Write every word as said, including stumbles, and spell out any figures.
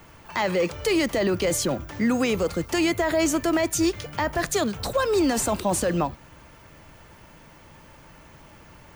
Avec Toyota Location, louez votre Toyota Race automatique à partir de trois mille neuf cents francs seulement.